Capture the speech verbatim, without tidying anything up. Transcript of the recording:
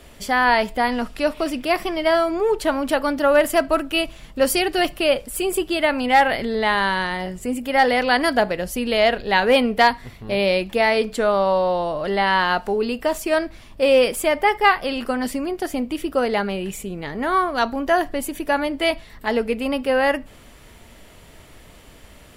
Ya está en los kioscos y que ha generado mucha, mucha controversia, porque lo cierto es que sin siquiera mirar la, sin siquiera leer la nota, pero sí leer la venta uh-huh. eh, que ha hecho la publicación, eh, se ataca el conocimiento científico de la medicina, ¿no? Apuntado específicamente a lo que tiene que ver